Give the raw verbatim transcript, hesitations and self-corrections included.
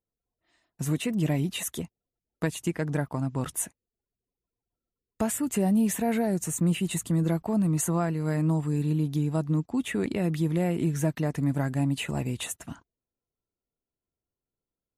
Звучит героически, почти как драконоборцы. По сути, они и сражаются с мифическими драконами, сваливая новые религии в одну кучу и объявляя их заклятыми врагами человечества.